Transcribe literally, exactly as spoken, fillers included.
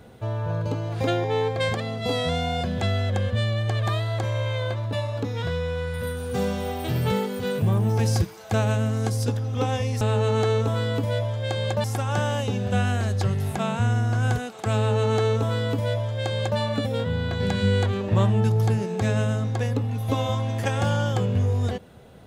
มองไปสุดตาสุดไกลสายตาจดฟ้ากรามองดูคลื่นงามเป็นฟองขาวนวล